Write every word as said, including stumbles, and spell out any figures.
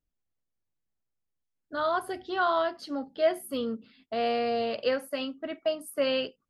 Nossa, que ótimo, porque assim, é, eu sempre pensei.